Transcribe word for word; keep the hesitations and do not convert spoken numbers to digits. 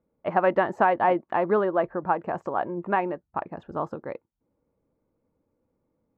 have I done, so I, I, I really like her podcast a lot, and the Magnet podcast was also great.